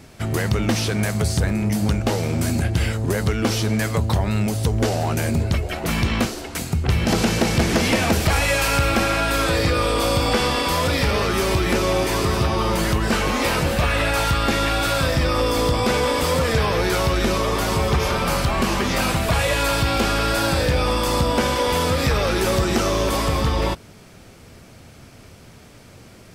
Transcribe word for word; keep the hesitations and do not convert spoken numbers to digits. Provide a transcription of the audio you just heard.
Revolution never send you an omen. Revolution never come with a warning. Yeah, fire, yo, yo, yo, yo. Yeah, fire, yo, yo, yo, yo. Yeah, fire, yo, yo, yo, yo.